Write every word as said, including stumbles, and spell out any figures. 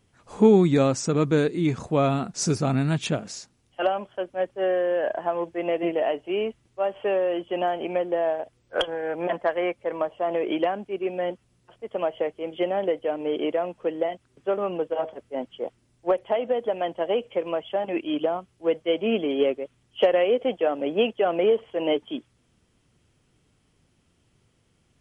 هو یا سبب ایخوا سزانه نچاس. سلام خدمت همو بینەری عزیز. باش جنان ایمل منطقه کرماشان و ایلام دیری من وقتی تماشاکیم جنان لجامعه ایران کلن ظلم مضاعف پیانچه و تایبت لمنطقه کرماشان و ایلام و دلیل یک شرایط جامعه یک جامعه سنتی